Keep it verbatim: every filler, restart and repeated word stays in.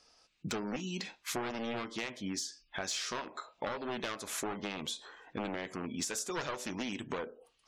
The lead for the New York Yankees has shrunk all the way down to four games in the American League East. That's still a healthy lead, but